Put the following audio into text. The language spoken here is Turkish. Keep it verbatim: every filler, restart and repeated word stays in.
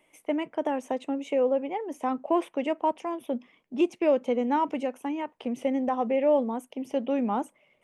İstemek kadar saçma bir şey olabilir mi? Sen koskoca patronsun. Git bir otele, ne yapacaksan yap. Kimsenin de haberi olmaz, kimse duymaz.